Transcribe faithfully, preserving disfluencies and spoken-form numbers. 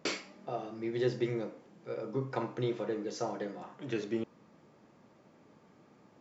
uh maybe just being a a good company for them because some of them are